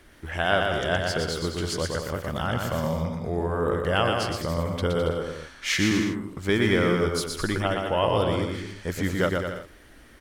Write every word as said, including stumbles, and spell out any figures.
have the access with just like a fucking iPhone or a Galaxy phone to shoot video that's pretty high quality. If you've got